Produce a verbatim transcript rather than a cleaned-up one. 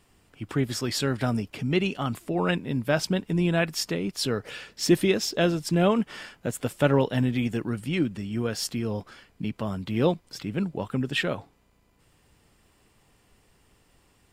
He previously served on the Committee on Foreign Investment in the United States, or CFIUS as it's known. That's the federal entity that reviewed the U S Steel Nippon deal. Stephen, welcome to the show.